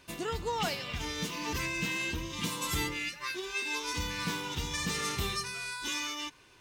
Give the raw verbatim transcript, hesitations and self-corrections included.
другую.